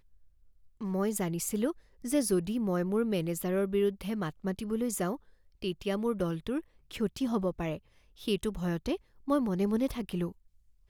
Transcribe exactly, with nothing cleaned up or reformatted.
মই জানিছিলো যে যদি মই মোৰ মেনেজাৰৰ বিৰুদ্ধে মাত মাতিবলৈ যাওঁ তেতিয়া মোৰ দলটোৰ ক্ষতি হ'ব পাৰে। সেইটো ভয়তে মই মনে মনে থাকিলোঁ।